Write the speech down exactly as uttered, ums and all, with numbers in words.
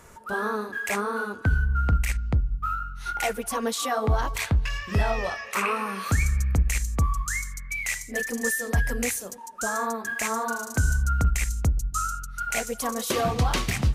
Bomb, bomb. Every time I show up, blow up, uh. Make him whistle like a missile. Bomb, bomb. Every time I show up.